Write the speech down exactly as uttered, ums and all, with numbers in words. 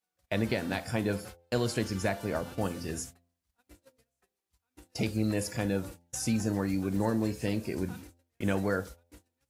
And again, that kind of illustrates exactly our point, is taking this kind of season where you would normally think it would, you know, where